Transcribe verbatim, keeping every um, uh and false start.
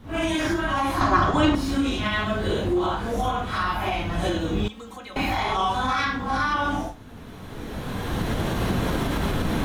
ไม่คือมันไร้สาระเว้ยคืออีกงานมันเกิดกูอะทุกคนพาแฟนมาเจอมีมึงคนเดียวแฟนร้องข้างล่างว่า